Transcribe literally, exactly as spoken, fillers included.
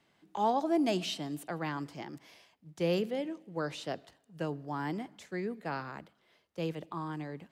all the nations around him. David worshiped the one true God. David honored